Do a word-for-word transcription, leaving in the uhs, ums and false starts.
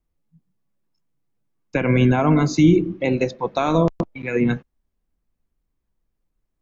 Terminaron así el despotado y la dinastía.